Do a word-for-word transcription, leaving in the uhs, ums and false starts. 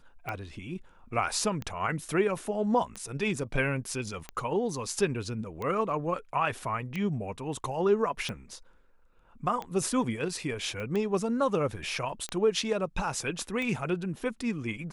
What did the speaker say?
added he, last sometimes three or four months, and these appearances of coals or cinders in the world are what I find you mortals call eruptions. Mount Vesuvius, he assured me, was another of his shops, to which he had a passage three hundred and fifty leagues